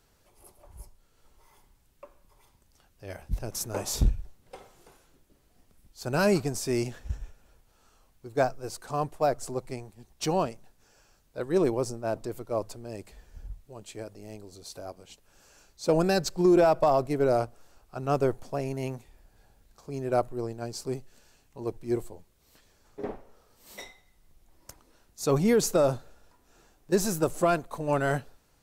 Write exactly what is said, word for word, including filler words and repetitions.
There, that's nice. So now you can see we've got this complex looking joint that really wasn't that difficult to make once you had the angles established. So when that's glued up, I'll give it a, another planing, clean it up really nicely. It'll look beautiful. So here's the, this is the front corner